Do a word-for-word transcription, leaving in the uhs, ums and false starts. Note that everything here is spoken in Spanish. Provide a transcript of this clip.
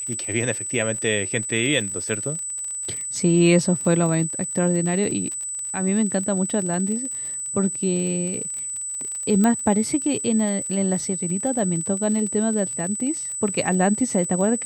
y que había efectivamente gente viviendo, ¿cierto? Sí, eso fue lo más extraordinario y a mí me encanta mucho Atlantis porque es más, parece que en, la- en La Sirenita también tocan el tema de Atlantis, porque Atlantis, ¿te acuerdas que